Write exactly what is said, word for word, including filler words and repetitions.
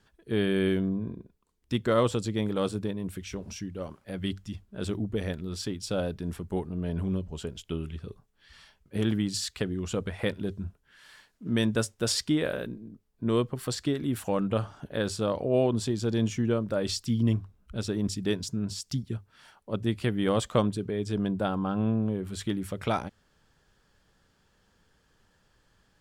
Øh, det gør jo så til gengæld også, at den infektionssygdom er vigtig. Altså ubehandlet set, så er den forbundet med en hundrede procent dødelighed. Heldigvis kan vi jo så behandle den. Men der, der sker noget på forskellige fronter. Altså overordnet set, så er det en sygdom, der er i stigning. Altså incidensen stiger, og det kan vi også komme tilbage til, men der er mange øh, forskellige forklaringer.